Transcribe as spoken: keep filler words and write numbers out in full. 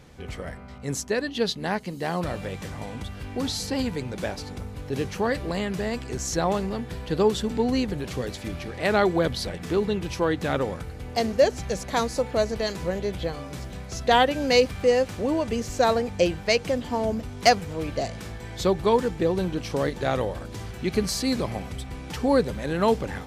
Detroit. Instead of just knocking down our vacant homes, we're saving the best of them. The Detroit Land Bank is selling them to those who believe in Detroit's future at our website, building detroit dot org. And this is Council President Brenda Jones. Starting May fifth, we will be selling a vacant home every day. So go to building detroit dot org. You can see the homes, tour them at an open house,